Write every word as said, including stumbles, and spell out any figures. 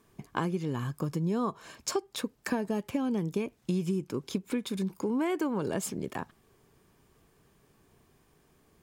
아기를 낳았거든요. 첫 조카가 태어난 게 이리도 기쁠 줄은 꿈에도 몰랐습니다.